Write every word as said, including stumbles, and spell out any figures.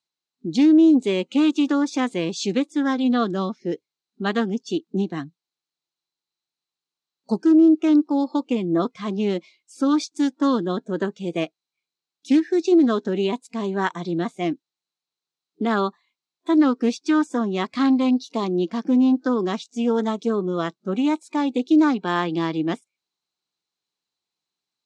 住民税軽自動車税種別割の納付、窓口にばん。国民健康保険の加入、喪失等の届け出。給付事務の取り扱いはありません。なお、他の区市町村や関連機関に確認等が必要な業務は取り扱いできない場合があります。